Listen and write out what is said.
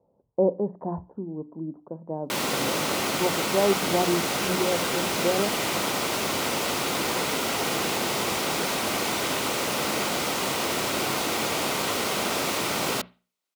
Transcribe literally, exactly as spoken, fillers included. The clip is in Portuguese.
é as Castro, o apelido carregado do rei, de várias mulheres dentro dela.